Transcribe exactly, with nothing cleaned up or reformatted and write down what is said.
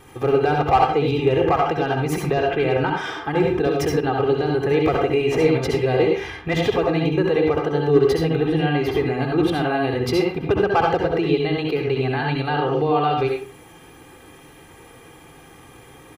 இவர்கள் தான் அந்த படத்தை எழுதியாரு. படத்துக்கான மியூசிக் டைரக்டர் யாருன்னா அனிருத் ரவிச்சந்திரன் அவர்கள் தான் இந்த திரைப்படத்துக்கு இசையமைச்சிருக்காரு. நெக்ஸ்ட் பார்த்தீங்கன்னா இந்த திரைப்படத்துலேருந்து ஒரு சின்ன கிளிப்ஸ் நான் யூஸ் பண்ணியிருந்தாங்க. கிளிப்ஸ் நல்லா தாங்க இருந்துச்சு. இப்போ இந்த படத்தை பற்றி என்னன்னு கேட்டிங்கன்னா நீங்கள்லாம் ரொம்ப ஆளாக வெயிட்